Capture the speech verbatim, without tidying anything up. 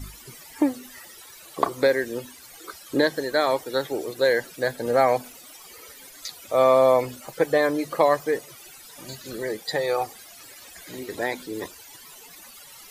It was better than nothing at all, because that's what was there, nothing at all. Um, I put down new carpet. You can't really tell. I need to vacuum it.